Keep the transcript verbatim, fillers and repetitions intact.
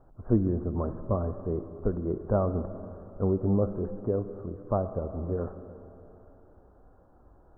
The figures of my spies say thirty-eight thousand, and we can muster scarcely five thousand here.